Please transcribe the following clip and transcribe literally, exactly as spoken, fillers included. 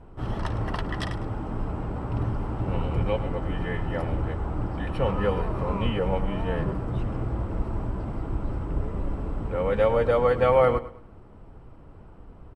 Ну, дома как объезжает яму, блядь. И что он делает? Он не яму объезжает. Давай, давай, давай, давай.